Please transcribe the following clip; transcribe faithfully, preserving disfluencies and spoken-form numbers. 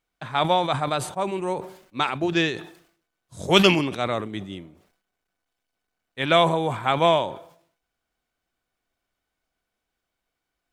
هوا و هوس‌هامون رو معبود خودمون قرار میدیم. اله و هوا